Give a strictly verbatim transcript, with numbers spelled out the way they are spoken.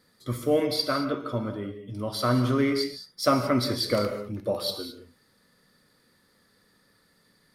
Performed stand-up comedy in Los Angeles, San Francisco, and Boston.